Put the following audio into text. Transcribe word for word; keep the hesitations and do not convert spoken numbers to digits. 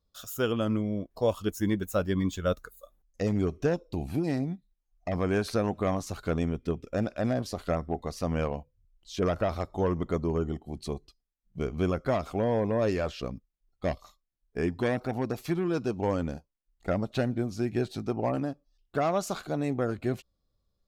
חסר לנו כוח רציני בצד ימין של ההתקפה. הם יותר טובים, אבל יש לנו כמה שחקנים יותר, אין, אין להם שחקן כמו קסמרו, שלקח הכל בכדורגל קבוצות, ו- ולקח, לא, לא היה שם, כך. עם כל הכבוד אפילו לדה ברוינה, כמה צ'מפיונס ליג יש לדה ברוינה? כמה שחקנים בהרכב